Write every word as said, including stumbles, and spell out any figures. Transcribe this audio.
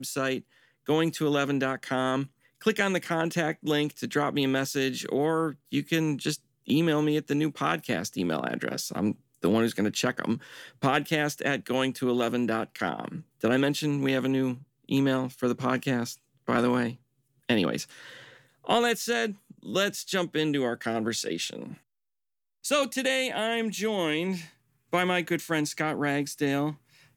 website, going to eleven dot com. Click on the contact link to drop me a message, or you can just email me at the new podcast email address. I'm the one who's going to check them. Podcast at going to eleven dot com. Did I mention we have a new email for the podcast, by the way? Anyways, all that said, let's jump into our conversation. So today I'm joined by my good friend Scott Ragsdale.